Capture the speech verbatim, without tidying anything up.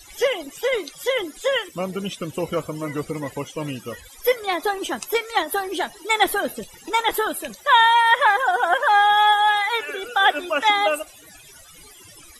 Sən, sən, sən, sən. Mən demişdim çox yaxından götürmə, xoşlamayacaq. Silməyən soymuşam, silməyən soymuşam. Nənə söylsün, nənə söylsün. Ha ha ha ha. Everybody dance.